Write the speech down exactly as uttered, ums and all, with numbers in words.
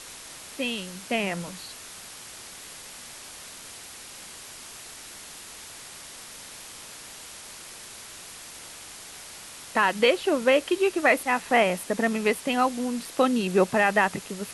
Sim, temos. Tá, deixa eu ver que dia que vai ser a festa, pra mim ver se tem algum disponível para a data que você